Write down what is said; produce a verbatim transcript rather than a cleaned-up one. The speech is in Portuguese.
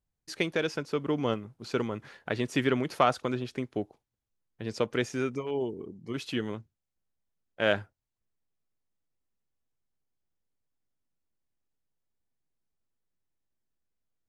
Isso que é interessante sobre o humano, o ser humano. A gente se vira muito fácil quando a gente tem pouco. A gente só precisa do, do estímulo. É.